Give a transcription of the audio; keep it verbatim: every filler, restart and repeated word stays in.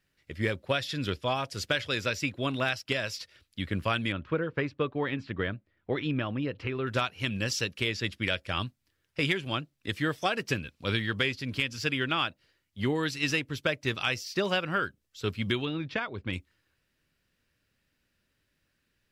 If you have questions or thoughts, especially as I seek one last guest, you can find me on Twitter, Facebook, or Instagram, or email me at taylor dot himness at k s h b dot com. Hey, here's one. If you're a flight attendant, whether you're based in Kansas City or not, yours is a perspective I still haven't heard. So if you'd be willing to chat with me,